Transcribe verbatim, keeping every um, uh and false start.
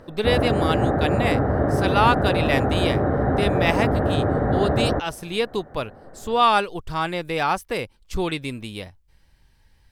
उद्धरे दे माह्नू कन्नै सलाह् करी लैंदी ऐ ते महक गी ओह्‌दी असलियत उप्पर सुआल उठाने दे आस्तै छोड़ी दिंदी ऐ।